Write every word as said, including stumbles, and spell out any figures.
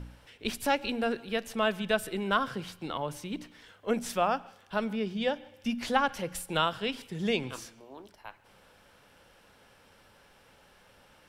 Ich zeige Ihnen jetzt mal, wie das in Nachrichten aussieht. Und zwar haben wir hier die Klartextnachricht links.